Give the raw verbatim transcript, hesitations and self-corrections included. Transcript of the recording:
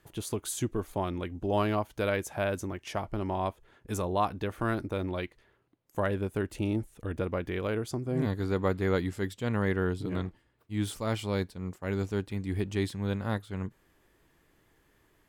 just looks super fun. Like blowing off Deadites' heads and like chopping them off is a lot different than like Friday the thirteenth or Dead by Daylight or something. Yeah, because Dead by Daylight you fix generators and yeah. then use flashlights, and Friday the thirteenth you hit Jason with an axe. And